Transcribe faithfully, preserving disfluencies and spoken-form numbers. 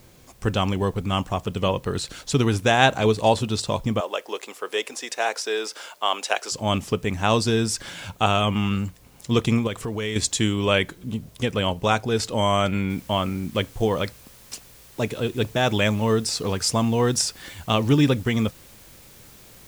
predominantly work with nonprofit developers. So there was that. I was also just talking about like looking for vacancy taxes, um, taxes on flipping houses, um, looking like for ways to like get like on blacklist on on like poor like like uh, like bad landlords or like slumlords. Uh, really like bringing the